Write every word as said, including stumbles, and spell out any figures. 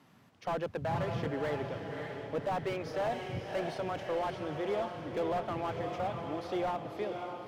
charge up the battery, should be ready to go. With that being said, thank you so much for watching the video. Good luck on walking your truck, and we'll see you out in the field.